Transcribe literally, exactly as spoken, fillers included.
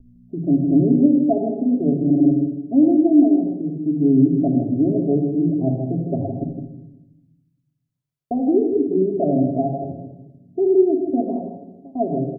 He continued his studies in Germany, earning a master's degree from the University of the South. While these degrees are impressive, Cindy is perhaps excited